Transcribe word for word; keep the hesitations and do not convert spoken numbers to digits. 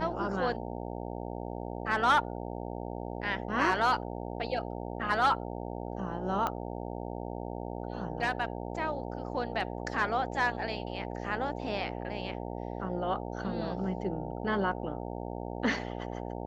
เต้าคือคนขาเลาะอ่ะขาเลาะประโยคขาเลาะขาเลาะแล้วแบบเจ้าคือคนแบบขาเลาะจังอะไรอย่างเงี้ยขาเลาะแท้อะไรอย่างเงี้ยขาเลาะขาเลาะหมายถึงน่ารักเหรอ